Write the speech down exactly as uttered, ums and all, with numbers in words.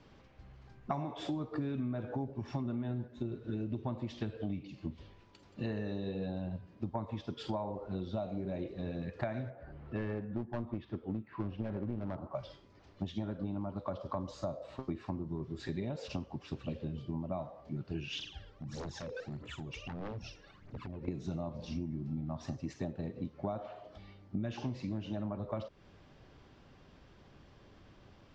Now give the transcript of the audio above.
Há uma pessoa que me marcou profundamente uh, do ponto de vista político. Uh, do ponto de vista pessoal, uh, já direi uh, quem. Uh, do ponto de vista político, foi a engenheira Adelina Mar da Costa. A engenheira Adelina Mar da Costa, como se sabe, foi fundador do C D S, junto com o professor Freitas do Amaral e outras dezassete pessoas comuns, no dia dezanove de julho de mil novecentos e setenta e quatro, mas conheci o engenheiro Mar da Costa